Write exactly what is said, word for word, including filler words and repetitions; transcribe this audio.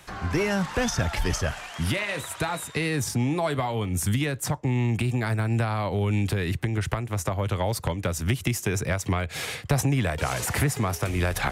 Der Besserquisser. Yes, das ist neu bei uns. Wir zocken gegeneinander und äh, ich bin gespannt, was da heute rauskommt. Das Wichtigste ist erstmal, dass Nilay da ist. Quizmaster Nilay.